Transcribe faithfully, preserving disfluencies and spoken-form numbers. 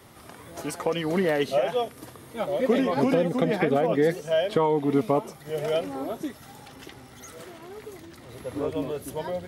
Bis Conny ohne euch. Also, ja, gute, gute, gute, gute kommst du rein, gell? Ciao, gute Fahrt. Wir hören. Also, da bleiben wir zweimal